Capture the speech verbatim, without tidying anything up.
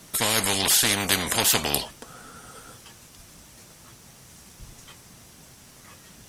Survival seemed impossible.